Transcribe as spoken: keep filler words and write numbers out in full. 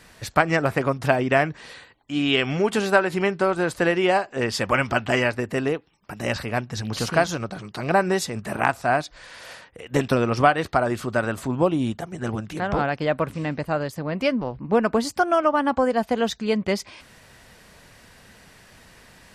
España lo hace contra Irán y en muchos establecimientos de hostelería eh, se ponen pantallas de tele, pantallas gigantes en muchos sí. casos, en otras no tan grandes, en terrazas, eh, dentro de los bares para disfrutar del fútbol y también del buen tiempo. Claro, ahora que ya por fin ha empezado este buen tiempo. Bueno, pues esto no lo van a poder hacer los clientes